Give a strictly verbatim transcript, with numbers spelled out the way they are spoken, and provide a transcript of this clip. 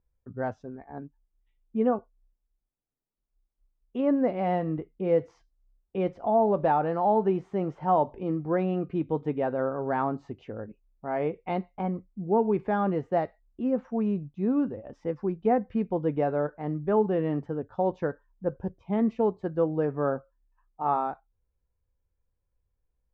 progressing. And, you know, in the end, it's it's all about, and all these things help in bringing people together around security, right? And and what we found is that if we do this, if we get people together and build it into the culture, the potential to deliver uh,